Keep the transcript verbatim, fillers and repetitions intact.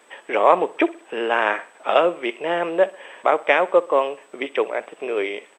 Rõ một chút là ở Việt Nam đó, báo cáo có con vi trùng ăn thịt người